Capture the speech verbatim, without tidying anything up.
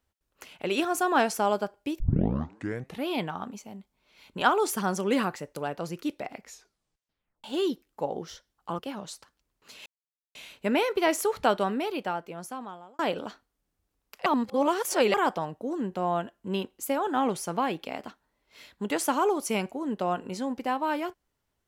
Eli ihan sama, jos sä aloitat pitkän treenaamisen, niin alussahan sun lihakset tulee tosi kipeäksi. Heikkous alkaa kehosta. Ja meidän pitäisi suhtautua meditaation samalla lailla. Kun tulla maraton kuntoon, niin se on alussa vaikeeta. Mutta jos sä haluat siihen kuntoon, niin sun pitää vaan jatkaa.